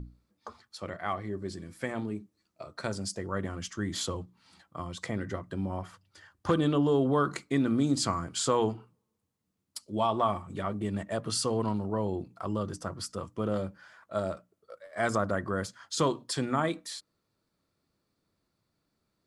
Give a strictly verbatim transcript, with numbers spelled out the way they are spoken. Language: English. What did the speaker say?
So they're out here visiting family. Uh, cousins stay right down the street. So I uh, just came to drop them off, putting in a little work in the meantime. So voila, y'all getting an episode on the road. I love this type of stuff. But uh, uh, as I digress, so tonight,